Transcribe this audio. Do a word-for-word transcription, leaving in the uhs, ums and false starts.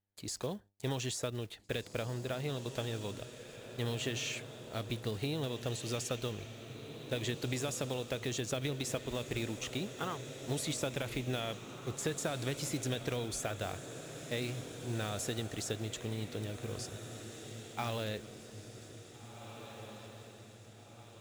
tisko. Nemôžeš sadnúť pred prahom dráhy, lebo tam je voda. Nemôžeš byť dlhý, lebo tam sú zasa domy. Takže to by zasa bolo také, že zabil by sa podľa príručky. Áno. Musíš sa trafiť na cca dvetisíc metrov sadá. Hej, na sedem tri sedem, nie je to nejak hrozné. Ale